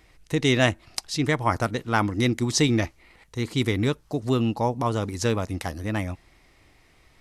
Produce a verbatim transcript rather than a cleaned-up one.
Thế thì này, xin phép hỏi thật đấy, là một nghiên cứu sinh này, thế khi về nước, quốc vương có bao giờ bị rơi vào tình cảnh như thế này không?